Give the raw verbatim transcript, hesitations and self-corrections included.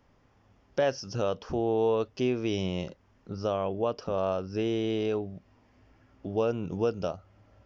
best to giving the water they want.